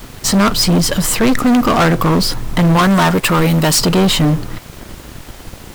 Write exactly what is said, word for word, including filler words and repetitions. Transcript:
synopses of three clinical articles and one laboratory investigation.